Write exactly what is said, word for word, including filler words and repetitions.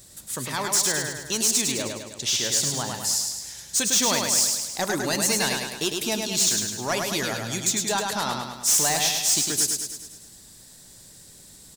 From Howard Stern, in studio to share some laughs. So join us every Wednesday night, eight p m Eastern, right here on youtube dot com slash secrets.